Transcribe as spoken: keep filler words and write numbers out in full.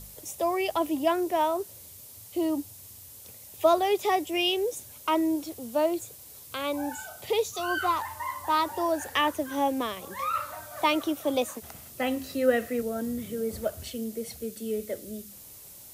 story of a young girl who followed her dreams and vote and pushed all that bad thoughts out of her mind. Thank you for listening. Thank you everyone who is watching this video that we